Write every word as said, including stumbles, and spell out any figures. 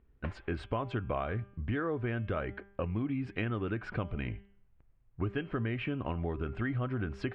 is sponsored by Bureau van Dijk, a Moody's Analytics company. With information on more than three hundred sixty